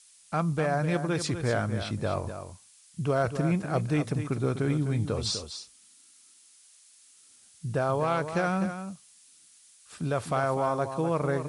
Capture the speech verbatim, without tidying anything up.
ئەم بەیانیە بڵێ چی پەیامێکی داوە. دواترین ئەپدەیتم کردوتەوەی ویندۆز. داواکە لە فایرواڵەکەەوە ڕێگ